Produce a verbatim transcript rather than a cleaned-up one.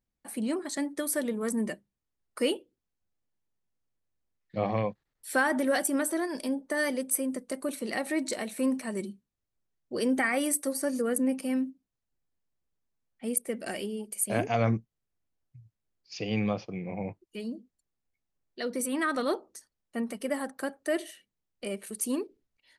في اليوم عشان توصل للوزن ده. اوكي. اها. فدلوقتي مثلا انت let's say انت بتاكل في الافريج ألفين كالوري، وانت عايز توصل لوزن كام؟ عايز تبقى ايه، تسعين؟ آه، انا تسعين مثلا اهو. تسعين. لو تسعين عضلات فانت كده هتكتر آه، بروتين،